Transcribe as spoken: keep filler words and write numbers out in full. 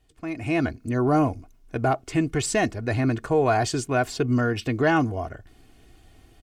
Plant Hammond near Rome. About ten percent of the Hammond coal ash is left submerged in groundwater.